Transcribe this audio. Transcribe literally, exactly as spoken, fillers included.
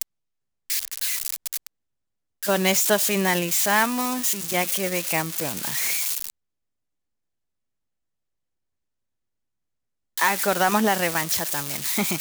Con esto finalizamos y ya quedé campeona. Acordamos la revancha también.